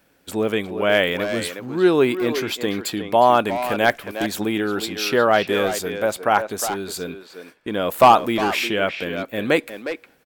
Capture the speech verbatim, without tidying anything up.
living way, and it was really interesting to bond and connect with these leaders and share ideas and best practices and, you know, thought leadership and, and make